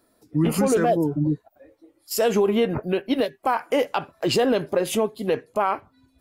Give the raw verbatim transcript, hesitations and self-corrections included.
Oui, il faut le mettre. Beau. Serge Aurier, il n'est pas, et j'ai l'impression qu'il n'est pas